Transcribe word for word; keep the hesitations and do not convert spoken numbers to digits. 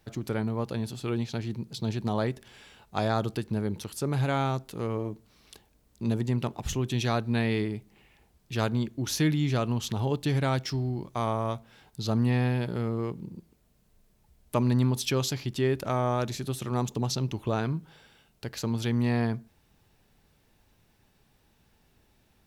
trénovat a něco se do nich snažit, snažit nalejt. A já doteď nevím, co chceme hrát, nevidím tam absolutně žádnej, žádný úsilí, žádnou snahu od těch hráčů a za mě tam není moc čeho se chytit a když si to srovnám s Tomasem Tuchlem, tak samozřejmě